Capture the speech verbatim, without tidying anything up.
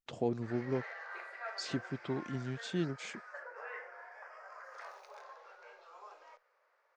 trois nouveaux blocs. Ce qui est plutôt inutile. Je-